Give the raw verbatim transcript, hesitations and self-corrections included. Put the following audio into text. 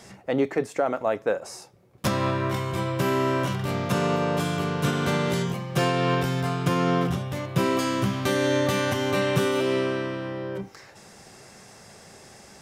And you could strum it like this.